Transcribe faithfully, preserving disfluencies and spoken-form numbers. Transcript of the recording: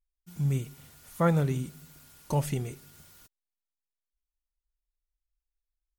may finally confirm it.